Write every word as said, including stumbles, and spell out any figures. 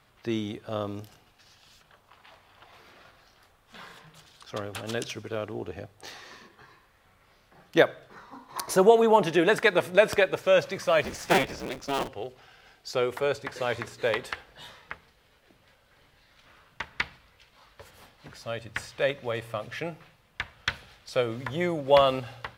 the, um, sorry, my notes are a bit out of order here. Yeah, so what we want to do, let's get the, let's get the first excited state as an example. So first excited state, excited state wave function. So U one